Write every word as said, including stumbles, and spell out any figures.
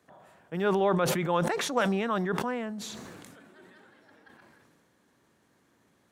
And you know the Lord must be going, thanks for letting me in on your plans.